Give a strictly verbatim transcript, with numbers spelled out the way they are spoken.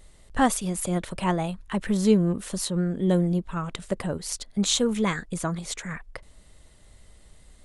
Percy has sailed for Calais, I presume for some lonely part of the coast, and Chauvelin is on his track.